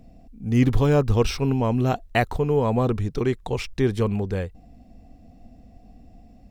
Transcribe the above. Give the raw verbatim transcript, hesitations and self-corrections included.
নির্ভয়া ধর্ষণ মামলা এখনও আমার ভেতরে কষ্টের জন্ম দেয়।